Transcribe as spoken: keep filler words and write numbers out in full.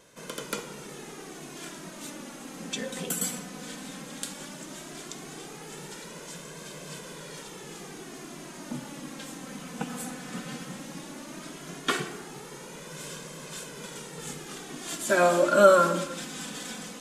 Drip paste. So, um,